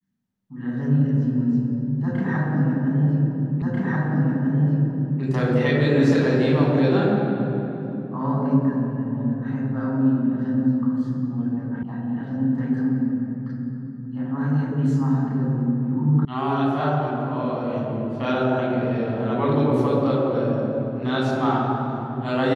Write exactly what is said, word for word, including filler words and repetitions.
والاغاني القديمه دي، فاكر حاجه من الاغاني دي؟ فاكر حاجه من الاغاني دي؟ انت بتحب الناس القديمة وكده؟ اه جدا، يعني انا بحب قوي اغاني ام كلثوم ووردة، يعني الاغاني بتاعتهم يعني الواحد يحب يسمعها كده، بي- بيقولوا ك- اه انا فاهمك، اه يعني فعلا حاجة، انا برضو بفضل آه، ان انا اسمع اغاني